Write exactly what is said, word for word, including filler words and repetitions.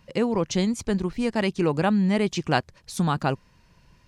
eurocenți pentru fiecare kilogram nereciclat. Suma calculată